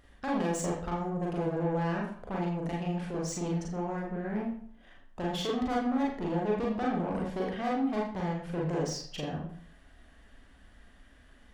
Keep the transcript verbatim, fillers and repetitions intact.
"I know," said Paul with a gay little laugh, pointing with a handful of seed into the library. "But I shouldn't have met the other big bundle if it hadn't have been for this, Joe."